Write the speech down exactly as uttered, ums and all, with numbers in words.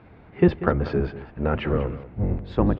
his premises and not your own. So much